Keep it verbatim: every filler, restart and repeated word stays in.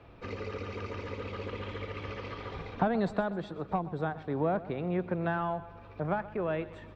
Having established that the pump is actually working, you can now evacuate